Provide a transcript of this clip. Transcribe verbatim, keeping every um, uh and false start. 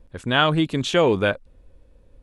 If now he can show that